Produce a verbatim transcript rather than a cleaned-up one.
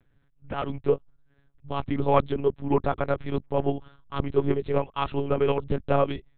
দারুণ তো, বাতিল হওয়ার জন্য পুরো টাকাটা ফেরত পাবো। আমি তো ভেবেছিলাম আসল দামের অর্ধেকটা হবে।